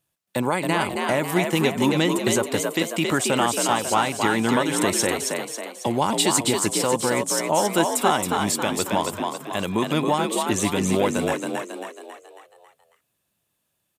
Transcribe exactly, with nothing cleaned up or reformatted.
And right, and now, right now, everything, everything of Movement, Movement is up to fifty percent off site-wide during their Mother's Day sale. A watch is a gift that celebrates all the time you spent with Mom, and a Movement watch is even more than that.